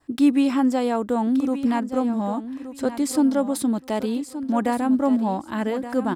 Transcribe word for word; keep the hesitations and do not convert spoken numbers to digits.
गिबि हानजायाव दं रुपनाथ ब्रह्म, सतिश चन्द्र बसुमतारी, मदाराम ब्रह्म आरो गोबां।